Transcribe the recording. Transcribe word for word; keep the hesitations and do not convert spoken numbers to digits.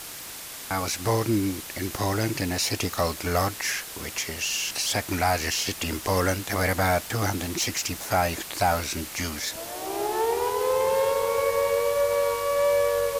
I was born in Poland in a city called Lodz, which is the second largest city in Poland. There were about two hundred sixty-five thousand Jews.